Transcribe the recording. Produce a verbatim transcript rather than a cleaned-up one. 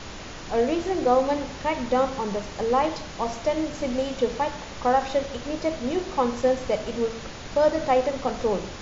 A recent government crackdown on the elite, ostensibly to fight corruption, ignited new concerns that it would further tighten control.